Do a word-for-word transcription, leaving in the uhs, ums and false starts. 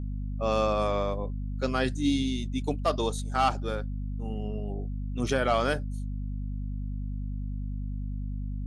uh, canais de, de computador, assim, hardware, no, no geral, né?